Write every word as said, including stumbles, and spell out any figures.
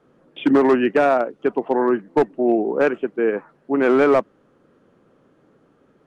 σημειολογικά και το φορολογικό που έρχεται, που είναι λέλα